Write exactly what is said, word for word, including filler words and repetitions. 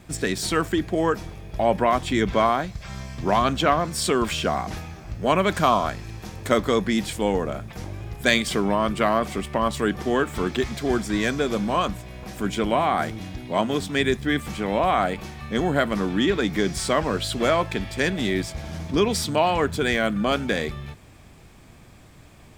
Wednesday Surf Report, all brought to you by Ron John Surf Shop, one of a kind, Cocoa Beach, Florida. Thanks to Ron John for sponsor report for getting towards the end of the month for July. We almost made it through for July, and we're having a really good summer. Swell continues. A little smaller today on Monday.